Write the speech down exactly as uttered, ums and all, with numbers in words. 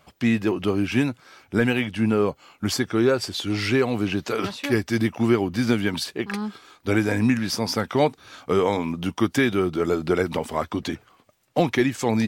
pays d'origine. L'Amérique du Nord, le séquoia, c'est ce géant végétal qui a été découvert au dix-neuvième siècle, mmh. dans les années mille huit cent cinquante, euh, en, du côté de, de, la, de la... Enfin, à côté, en Californie.